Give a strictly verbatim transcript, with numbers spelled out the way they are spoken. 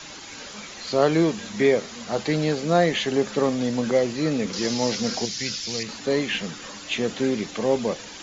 салют сбер а ты не знаешь электронные магазины где можно купить плейстейшен четыре проба